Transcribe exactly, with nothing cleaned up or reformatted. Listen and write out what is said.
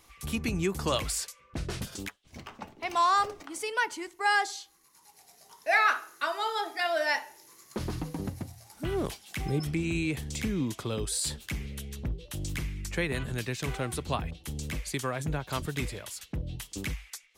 keeping you close. Hey, Mom, you seen my toothbrush? Yeah, I'm almost done with it. Oh, maybe too close. Trade-in and additional terms apply. See Verizon dot com for details.